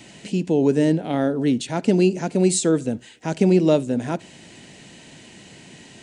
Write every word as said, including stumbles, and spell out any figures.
people within our reach? How can we, how can we serve them? How can we love them? How